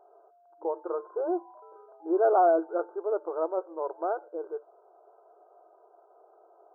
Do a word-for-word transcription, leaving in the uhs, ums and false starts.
control C, ir al archivo de programas normal, el de